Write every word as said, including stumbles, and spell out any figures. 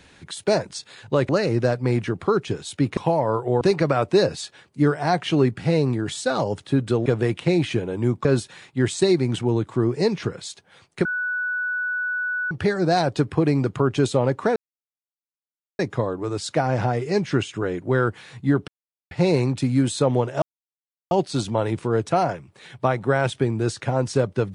expense, like delay that major purchase, because car, or think about this, you're actually paying yourself to delay a vacation, a new, because your savings will accrue interest. Compare that to putting the purchase on a credit card with a sky-high interest rate, where you're paying to use someone else's money for a time. By grasping this concept of